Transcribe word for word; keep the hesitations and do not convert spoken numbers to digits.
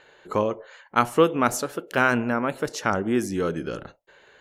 کار افراد مصرف قند، نمک و چربی زیادی دارند.